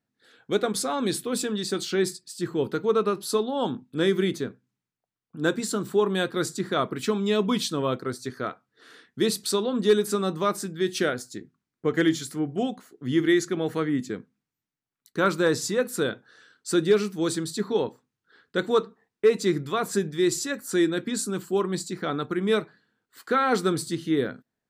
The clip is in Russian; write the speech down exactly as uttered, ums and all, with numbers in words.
В этом псалме сто семьдесят шесть стихов. Так вот, этот псалом на иврите написан в форме акростиха, причем необычного акростиха. Весь псалом делится на двадцать две части по количеству букв в еврейском алфавите. Каждая секция содержит восемь стихов. Так вот, этих двадцать две секции написаны в форме стиха. Например, в каждом стихе